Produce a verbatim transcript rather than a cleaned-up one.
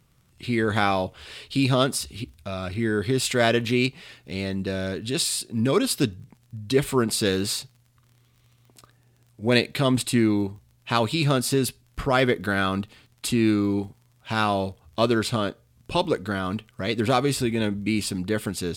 hear how he hunts, uh, hear his strategy, and uh, just notice the differences when it comes to how he hunts his private ground to how others hunt public ground, right? There's obviously going to be some differences.